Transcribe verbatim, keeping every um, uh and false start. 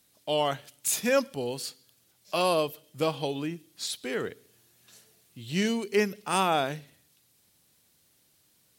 are temples of the Holy Spirit. You and I